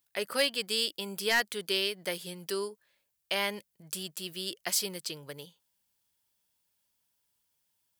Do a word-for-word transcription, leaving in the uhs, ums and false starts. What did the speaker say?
ꯑꯩꯈꯣꯏꯒꯤꯗꯤ ꯏꯟꯗꯤꯌꯥ ꯇꯨꯗꯦ, ꯗ Hindu, N D T V ꯑꯁꯤꯅꯆꯤꯡꯕꯅꯤ꯫